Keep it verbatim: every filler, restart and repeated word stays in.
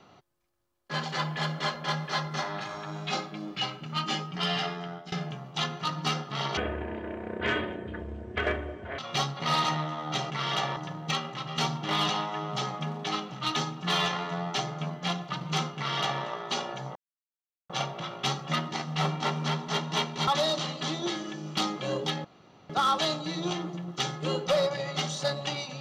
Darling, you, you, baby, you send me